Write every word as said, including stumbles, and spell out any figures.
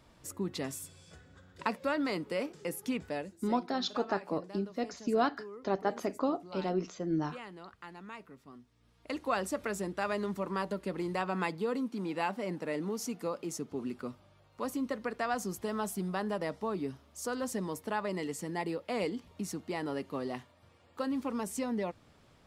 Escuchas. Actualmente, Skipper mota askotako infekzioak tratatzeko erabiltzen da. El cual se presentaba en un formato que brindaba mayor intimidad entre el músico y su público, pues interpretaba sus temas sin banda de apoyo, solo se mostraba en el escenario él y su piano de cola. Con información de